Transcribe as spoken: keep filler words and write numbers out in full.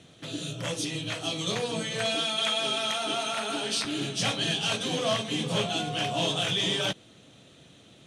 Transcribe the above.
باطین ابرویش جمع عدو را می کند به عالی